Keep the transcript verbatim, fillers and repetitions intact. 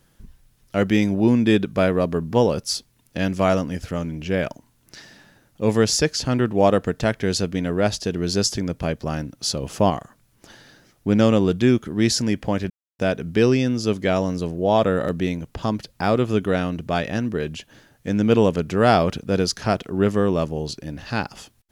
are being wounded by rubber bullets and violently thrown in jail. Over six hundred water protectors have been arrested resisting the pipeline so far. Winona LaDuke recently pointed out that billions of gallons of water are being pumped out of the ground by Enbridge in the middle of a drought that has cut river levels in half.